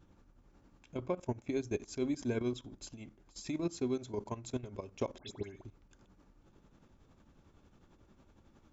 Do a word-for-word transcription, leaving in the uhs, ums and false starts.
Apart from fears that service levels would slip, civil servants were concerned about job security.